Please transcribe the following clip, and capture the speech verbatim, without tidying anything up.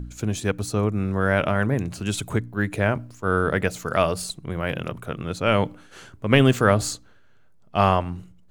finish the episode, and we're at Iron Maiden. So just a quick recap for, I guess, for us. We might end up cutting this out, but mainly for us. Um,